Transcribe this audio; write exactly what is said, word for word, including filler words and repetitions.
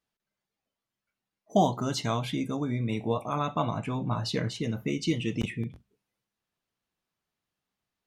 霍格桥是一个位于美国阿拉巴马州马歇尔县的非建制地区。